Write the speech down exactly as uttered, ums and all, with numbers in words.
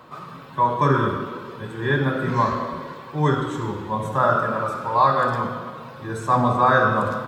Kao prvi među jednakima uvijek ću vam stajati na raspolaganju jer samo zajedno